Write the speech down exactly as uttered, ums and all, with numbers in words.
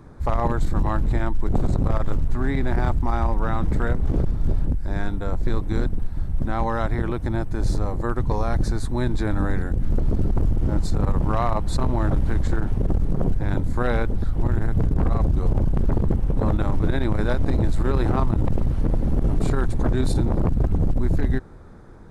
hours from our camp, which was about a three and a half mile round trip, and uh, feel good. Now we're out here looking at this uh, vertical axis wind generator. That's uh, Rob somewhere in the picture, and Fred. Where the heck did Rob go? Don't know, but anyway, that thing is really humming. I'm sure it's producing. We figured